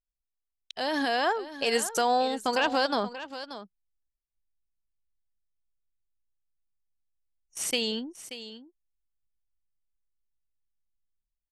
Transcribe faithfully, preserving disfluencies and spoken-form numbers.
Aham, eles Aham, estão eles estão estão gravando. estão gravando. Sim. Sim.